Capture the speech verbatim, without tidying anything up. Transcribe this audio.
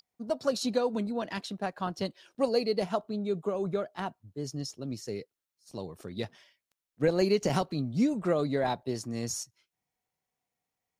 the place you go when you want action-packed content related to helping you grow your app business. Let me say it slower for you. Related to helping you grow your app business